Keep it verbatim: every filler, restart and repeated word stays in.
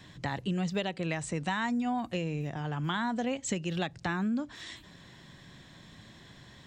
Y no es verdad que le hace daño eh, a la madre seguir lactando.